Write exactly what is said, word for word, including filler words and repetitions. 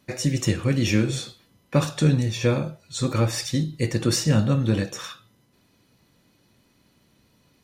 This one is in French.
D'activité religieuse, Partenija Zografski était aussi un homme de lettres.